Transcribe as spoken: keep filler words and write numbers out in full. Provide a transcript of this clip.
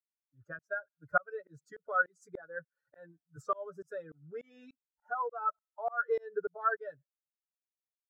You catch that? The covenant is two parties together, and the psalmist is saying, we held up our end of the bargain.